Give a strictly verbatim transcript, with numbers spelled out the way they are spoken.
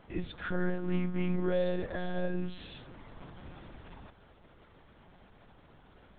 is currently being read as